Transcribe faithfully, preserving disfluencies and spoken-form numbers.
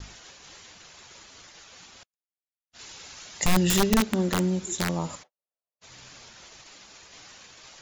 Как живет Магомед Салах?